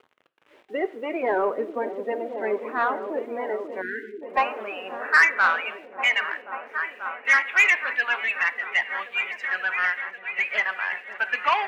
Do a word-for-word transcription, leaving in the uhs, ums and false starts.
This video is going to demonstrate how to administer saline high-volume enemas. There are three different delivery methods that we'll use to deliver the enemas, but the goal